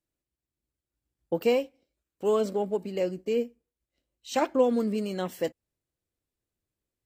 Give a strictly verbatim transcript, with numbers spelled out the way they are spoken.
Ok? Florence gon popularité. Chaque l'homme moun vini nan fête.